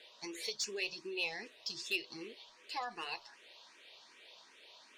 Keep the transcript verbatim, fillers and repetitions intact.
and situated near to Houghton, Tarbock.